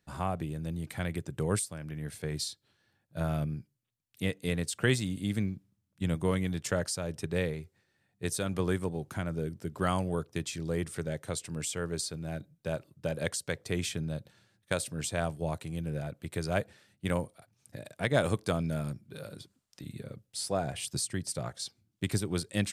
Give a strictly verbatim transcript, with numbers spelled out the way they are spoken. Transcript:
a hobby, and then you kind of get the door slammed in your face. Um, and, and it's crazy, even, you know, going into trackside today, it's unbelievable kind of the, the groundwork that you laid for that customer service and that, that, that expectation that customers have walking into that. Because I, you know, I got hooked on uh, uh, the uh, Slash, the street stocks, because it was entry